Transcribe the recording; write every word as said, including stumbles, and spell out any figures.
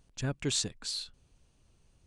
Chapter six.